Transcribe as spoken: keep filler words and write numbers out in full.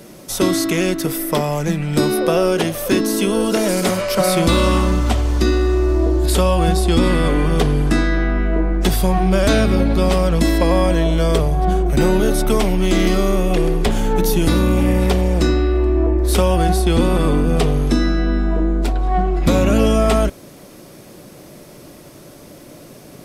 So scared to fall in love, but if it's you, then I'll trust you. It's always you. If I'm ever gonna fall in love, I know it's gonna be you. It's you. It's always you.